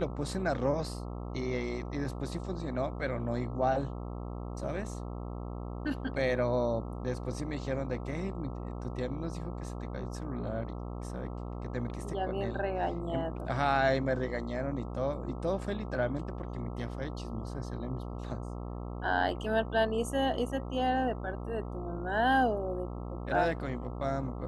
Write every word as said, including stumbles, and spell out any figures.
lo puse en arroz y, y después sí funcionó, pero no igual, ¿sabes? Pero después sí me dijeron de que "Hey, mi- tu tía nos dijo que se te cayó el celular y sabe que, que te metiste Ya con bien él. Y m- regañado. ajá, y me regañaron y todo. Y todo fue literalmente porque mi tía fue de chismosa de hacerle a mis papás. Ay, qué mal plan. ¿Y esa, esa tía era de parte de tu mamá o de tu Era de papá? con mi papá, me acuerdo.